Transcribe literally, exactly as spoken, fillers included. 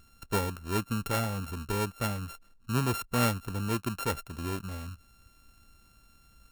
Frogs raking talons and bared fangs, numerous sprang for the naked chest of the ape-man.